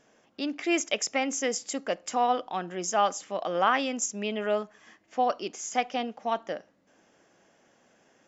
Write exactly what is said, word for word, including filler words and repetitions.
Increased expenses took a toll on results for Alliance Mineral for its second quarter.